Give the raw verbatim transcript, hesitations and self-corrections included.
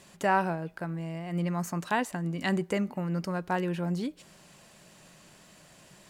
tard euh, comme euh, un élément central. C'est un des, un des thèmes qu'on, dont on va parler aujourd'hui.